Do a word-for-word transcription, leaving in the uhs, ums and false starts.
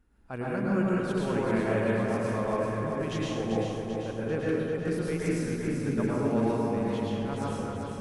I remembered the story I read once about a fish folk that lived in the spaces between the double walls of the ancient castle.